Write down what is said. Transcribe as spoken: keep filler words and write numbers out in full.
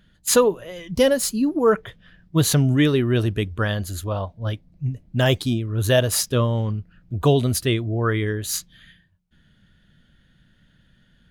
So, uh, Dennis, you work with some really, really big brands as well, like N- Nike, Rosetta Stone, Golden State Warriors.